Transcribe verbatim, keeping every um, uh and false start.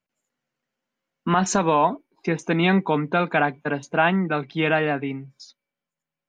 Massa bo, si es tenia en compte el caràcter estrany del qui era allà dins.